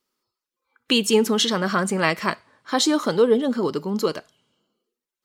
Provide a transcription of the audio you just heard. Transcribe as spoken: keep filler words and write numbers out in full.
毕竟从市场的行情来看，还是有很多人认可我的工作的。